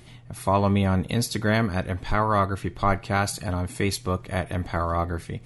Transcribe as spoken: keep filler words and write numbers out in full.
Follow me on Instagram at Empowerography Podcast and on Facebook at Empowerography.